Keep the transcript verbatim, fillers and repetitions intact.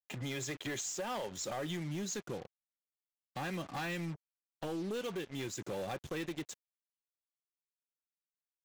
music yourselves. Are you musical? I'm I'm a little bit musical. I play the guitar.